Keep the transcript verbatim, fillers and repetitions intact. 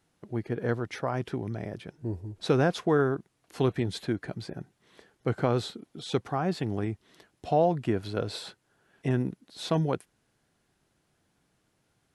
we could ever try to imagine. Mm-hmm. So that's where Philippians two comes in, because surprisingly, Paul gives us in somewhat